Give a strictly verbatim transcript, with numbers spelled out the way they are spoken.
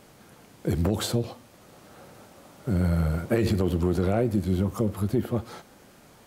in Bokstel. Uh, eentje op de boerderij, die dus ook coöperatief was.